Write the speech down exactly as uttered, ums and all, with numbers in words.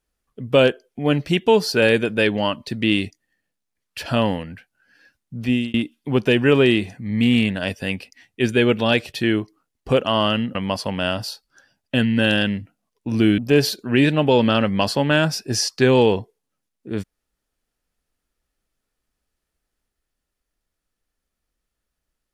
But when people say that they want to be toned, the what they really mean, I think, is they would like to put on a muscle mass and then lose. This reasonable amount of muscle mass is still